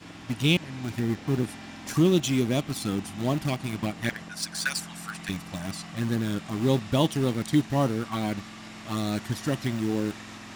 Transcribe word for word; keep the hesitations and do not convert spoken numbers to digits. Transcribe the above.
began with a sort of trilogy of episodes, one talking about having a successful first aid class, and then a, a real belter of a two-parter on uh, constructing your